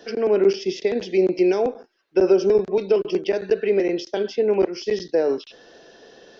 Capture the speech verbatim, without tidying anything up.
número sis-cents vint-i-nou de dos mil vuit del Jutjat de Primera Instància número sis d'Elx.